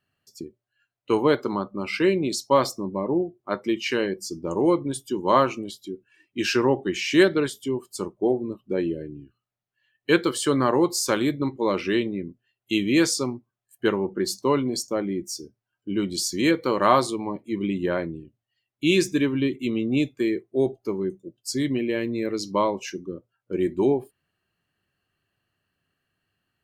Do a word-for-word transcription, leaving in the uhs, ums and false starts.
то в этом отношении спас на бару отличается дородностью, важностью и широкой щедростью в церковных даяниях. Это все народ с солидным положением и весом в первопрестольной столице, люди света, разума и влияния. Издревле именитые оптовые купцы-миллионеры с Балчуга, Рядов,